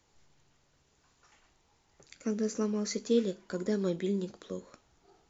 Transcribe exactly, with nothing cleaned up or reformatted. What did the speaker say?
когда сломался телек когда мобильник плох